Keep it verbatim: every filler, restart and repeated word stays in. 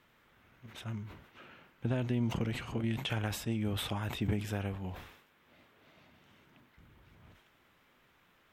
مثلا به درد این میخوره که خب یه جلسه یا ساعتی بگذره و